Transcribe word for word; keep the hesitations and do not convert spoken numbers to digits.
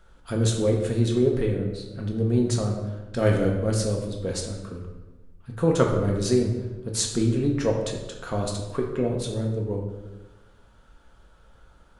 I must wait for his reappearance, and in the meantime divert myself as best I could. I caught up a magazine, but speedily dropped it to cast a quick glance around the room.